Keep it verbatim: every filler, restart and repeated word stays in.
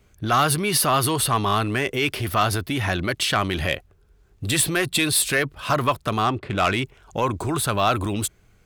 لازمی ساز و سامان میں ایک حفاظتی ہیلمٹ شامل ہے، جس میں چین سٹریپ ہر وقت تمام کھلاڑی اور گھڑ سوار گرومز